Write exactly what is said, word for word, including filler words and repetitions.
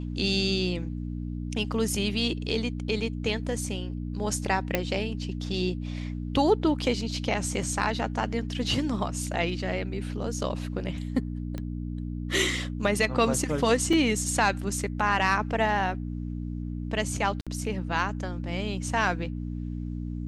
E, inclusive, ele, ele tenta, assim, mostrar pra gente que tudo o que a gente quer acessar já tá dentro de nós. Aí já é meio filosófico, né? Mas é Não, como mas se pode... fosse isso, sabe? Você parar pra, pra se auto-observar também, sabe?